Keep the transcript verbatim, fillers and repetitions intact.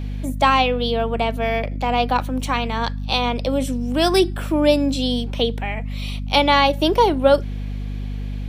diary or whatever that I got from China, and it was really cringy paper, and I think I wrote